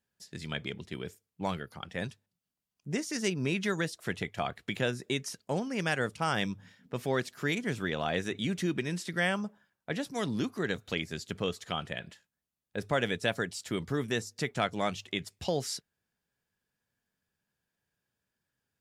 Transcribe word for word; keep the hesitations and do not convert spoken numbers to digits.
as you might be able to with longer content. This is a major risk for TikTok because it's only a matter of time before its creators realize that YouTube and Instagram are just more lucrative places to post content. As part of its efforts to improve this, TikTok launched its Pulse